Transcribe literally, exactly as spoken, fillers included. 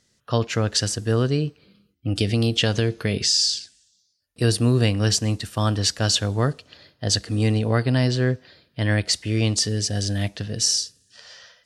cultural accessibility, and giving each other grace. It was moving listening to Fawn discuss her work as a community organizer and her experiences as an activist.